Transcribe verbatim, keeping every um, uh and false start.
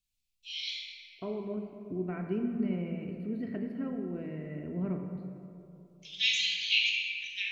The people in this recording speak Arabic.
اه والله. وبعدين آه، الفلوس دي خدتها و- وهربت.